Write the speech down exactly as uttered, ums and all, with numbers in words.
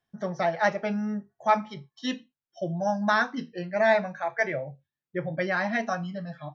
สงสัยอาจจะเป็นความผิดที่ผมมองมาร์คผิดเองก็ได้มั้งครับก็เดี๋ยวเดี๋ยวผมไปย้ายให้ตอนนี้ได้ไหมครับ